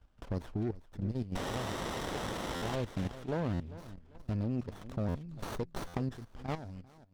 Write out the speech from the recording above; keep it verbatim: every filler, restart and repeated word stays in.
'Twas weird to me, quiet and flooring, an English coin, six hundred pounds.